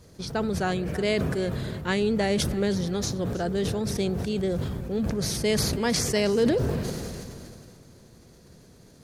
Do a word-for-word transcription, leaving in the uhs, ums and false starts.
Estamos a crer que ainda este mês os nossos operadores vão sentir um processo mais célere